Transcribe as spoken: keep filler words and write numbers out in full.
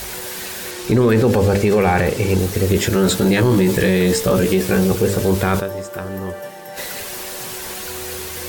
In un momento un po' particolare, e inutile che ce lo nascondiamo, mentre sto registrando questa puntata si stanno